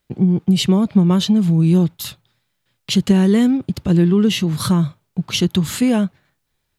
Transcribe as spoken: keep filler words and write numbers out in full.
נשמעות ממש נבואיות. כשתיעלם, יתפללו לשובך, וכשתופיע,